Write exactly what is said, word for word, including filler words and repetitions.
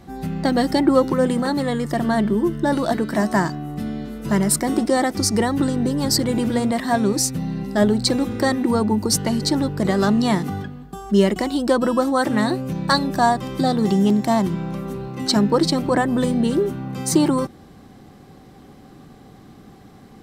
Tambahkan dua puluh lima mililiter madu, lalu aduk rata. Panaskan tiga ratus gram belimbing yang sudah di blender halus, lalu celupkan dua bungkus teh celup ke dalamnya. Biarkan hingga berubah warna, angkat, lalu dinginkan. Campur campuran belimbing, sirup,